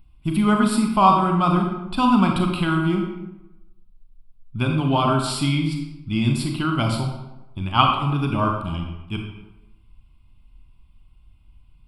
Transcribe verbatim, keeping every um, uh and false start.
If you ever see Father and Mother, tell them I took care of you." Then the water seized the insecure vessel, and out into the dark night it